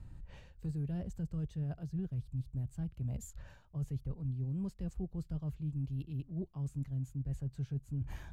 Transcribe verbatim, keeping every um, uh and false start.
Für Söder ist das deutsche Asylrecht nicht mehr zeitgemäß. Aus Sicht der Union muss der Fokus darauf liegen, die E U-Außengrenzen besser zu schützen.